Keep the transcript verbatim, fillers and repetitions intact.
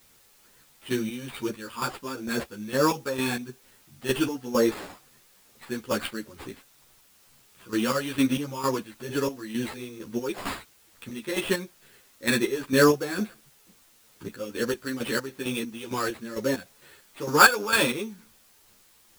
to use with your hotspot, and that's the narrowband digital voice simplex frequencies. So we are using D M R, which is digital. We're using voice communication, and it is narrowband because every, pretty much everything in D M R is narrowband. So right away,